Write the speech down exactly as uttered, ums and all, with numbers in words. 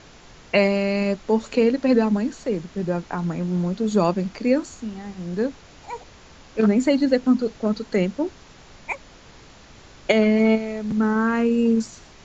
É porque ele perdeu a mãe cedo, perdeu a mãe muito jovem, criancinha ainda. Eu nem sei dizer quanto, quanto tempo. É, mas